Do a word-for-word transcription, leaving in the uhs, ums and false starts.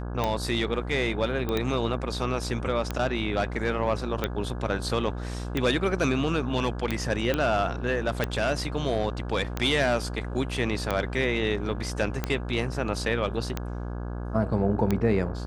No, sí, yo creo que igual el egoísmo de una persona siempre va a estar y va a querer robarse los recursos para él solo. Igual yo creo que también mono- monopolizaría la, de- la fachada así como tipo de espías que escuchen y saber que los visitantes qué piensan hacer o algo así. Ah, como un comité, digamos.